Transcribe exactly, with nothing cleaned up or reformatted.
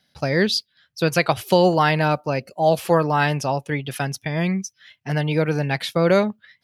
players. So it's like a full lineup, like all four lines, all three defense pairings. And then you go to the next photo